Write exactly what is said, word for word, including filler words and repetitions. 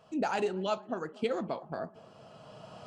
that I didn't love her or care about her.